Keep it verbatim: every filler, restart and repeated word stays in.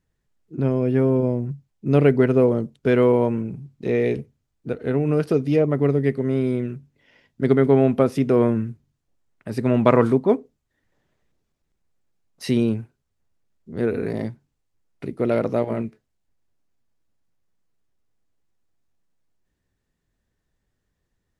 No, yo no recuerdo, weón, pero mm, eh, de- en uno de estos días me acuerdo que comí, me comí como un pancito, mm, así como un barro luco. Sí, eh, rico la verdad, weón.